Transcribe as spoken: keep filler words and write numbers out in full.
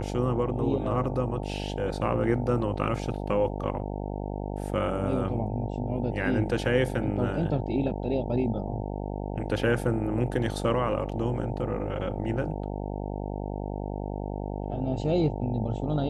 برشلونة برضو هي النهاردة ماتش صعب جدا ومتعرفش تتوقعه. ف ايوه طبعا ماتش النهارده يعني تقيل. انت شايف ان انتر انتر تقيله بطريقه غريبه اه. انت شايف ان ممكن يخسروا على ارضهم انتر ميلان؟ انا شايف ان برشلونه